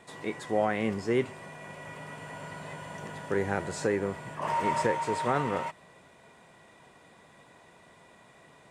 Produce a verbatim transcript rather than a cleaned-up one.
X, Y and Z. It's pretty hard to see the X-axis one, but